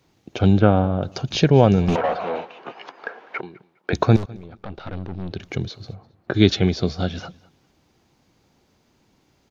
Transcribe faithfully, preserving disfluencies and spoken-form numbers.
전자 터치로 하는 거라서 좀 메커니즘이 약간 다른 부분들이 좀 있어서 그게 재밌어서 사실 사,